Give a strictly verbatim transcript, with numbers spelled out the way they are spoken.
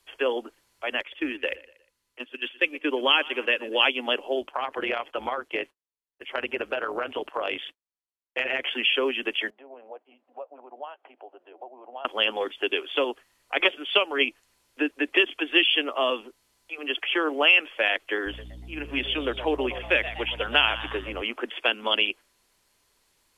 filled by next Tuesday. And so just thinking through the logic of that and why you might hold property off the market to try to get a better rental price, that actually shows you that you're doing what you, what we would want people to do, what we would want landlords to do. So I guess in summary, the, the disposition of even just pure land factors, even if we assume they're totally fixed, which they're not, because, you know, you could spend money